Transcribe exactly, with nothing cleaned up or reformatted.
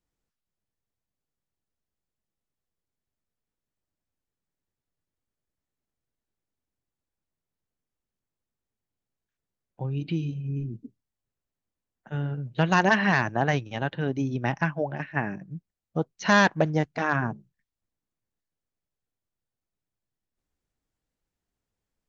โอ้ยดีเออแล้วร้านอาหารอะไรอย่างเงี้ยแล้วเธอดีไหมอาหงอาหารรสชาติบรรยากาศ